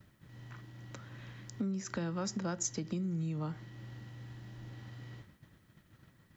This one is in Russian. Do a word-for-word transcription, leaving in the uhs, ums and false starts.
низкая ваз двадцать один нива